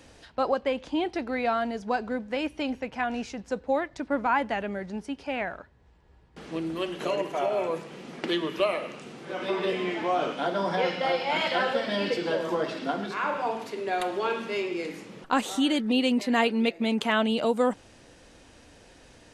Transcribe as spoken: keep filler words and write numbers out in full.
But what they can't agree on is what group they think the county should support to provide that emergency care. When, when you called for, they were there. I don't have, I, I can't answer that question. I'm just... I want to know one thing is... A heated meeting tonight in McMinn County over